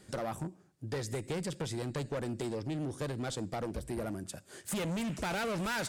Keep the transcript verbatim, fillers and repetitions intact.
trabajo. Desde que ella es presidenta hay cuarenta y dos mil mujeres más en paro en Castilla-La Mancha. cien mil parados más